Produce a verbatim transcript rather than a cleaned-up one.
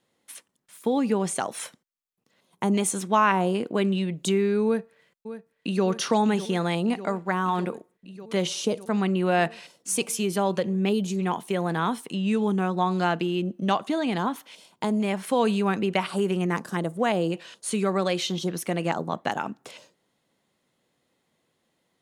for yourself. And this is why when you do your trauma healing around the shit from when you were six years old that made you not feel enough, you will no longer be not feeling enough, and therefore you won't be behaving in that kind of way. So your relationship is going to get a lot better.